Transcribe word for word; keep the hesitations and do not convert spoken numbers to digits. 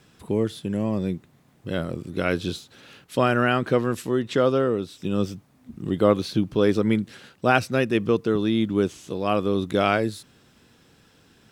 of course, you know, I think, yeah, the guys just flying around covering for each other, was, you know, regardless of who plays. I mean, last night they built their lead with a lot of those guys.